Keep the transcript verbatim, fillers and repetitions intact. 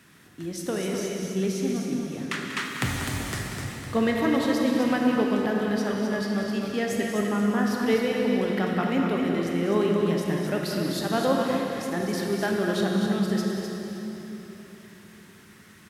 Y esto es Iglesia Noticia. Comenzamos este informativo contándoles algunas noticias de forma más breve, como el campamento que desde hoy y hasta el próximo sábado están disfrutando los alumnos de